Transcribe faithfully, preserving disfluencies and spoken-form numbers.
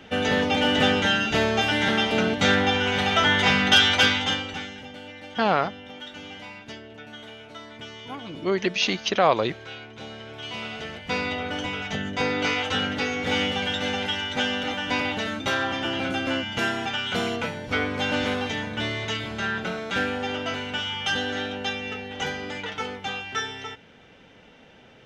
Ha. Böyle bir şey kiralayıp